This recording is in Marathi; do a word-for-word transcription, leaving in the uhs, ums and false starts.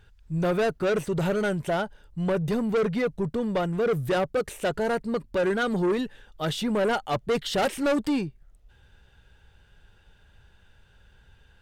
नव्या कर सुधारणांचा मध्यमवर्गीय कुटुंबांवर व्यापक सकारात्मक परिणाम होईल अशी मला अपेक्षाच नव्हती.